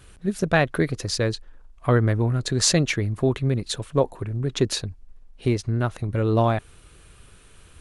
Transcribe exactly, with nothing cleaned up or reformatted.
And if the bad cricketer says, "I remember when I took a century in forty minutes off Lockwood and Richardson," he is nothing but a liar.